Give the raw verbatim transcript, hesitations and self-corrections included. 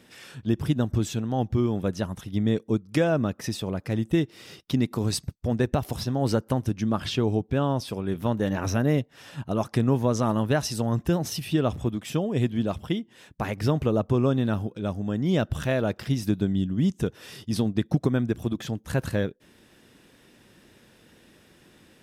Les prix d'un positionnement un peu, on va dire, entre guillemets, haut de gamme, axé sur la qualité, qui ne correspondait pas forcément aux attentes du marché européen sur les vingt dernières années, alors que nos voisins, à l'inverse, ils ont intensifié leur production et réduit leurs prix. Par exemple, la Pologne et la, la Roumanie, après la crise de deux mille huit, ils ont des coûts quand même des productions très, très